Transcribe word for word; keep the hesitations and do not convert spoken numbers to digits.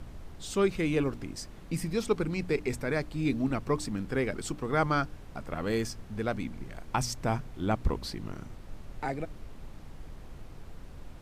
Soy Heiel Ortiz y si Dios lo permite estaré aquí en una próxima entrega de su programa A Través de la Biblia. Hasta la próxima. Agra